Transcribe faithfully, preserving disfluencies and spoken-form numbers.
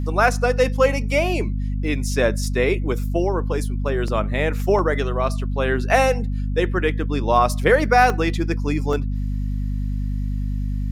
And last night they played a game in said state with four replacement players on hand, four regular roster players, and they predictably lost very badly to the Cleveland